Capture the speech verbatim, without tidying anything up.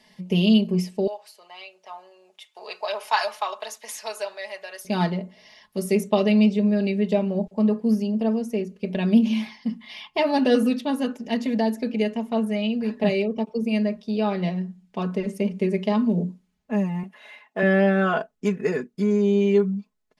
tempo, esforço, né, então, tipo, eu eu fa eu falo para as pessoas ao meu redor, assim: "Olha, vocês podem medir o meu nível de amor quando eu cozinho para vocês, porque para mim é uma das últimas ati atividades que eu queria estar fazendo e para eu estar cozinhando aqui, olha, pode ter certeza que é amor". É, hã, e e